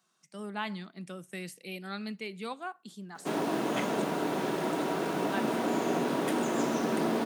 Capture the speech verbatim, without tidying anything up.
todo el año. Entonces, eh, normalmente yoga y gimnasia.